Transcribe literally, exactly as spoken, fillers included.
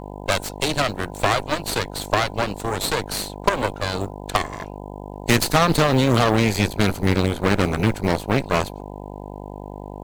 That's eight hundred, five one six, five one four six, promo code TOM. It's Tom telling you how easy it's been for me to lose weight on the Nutrimos weight loss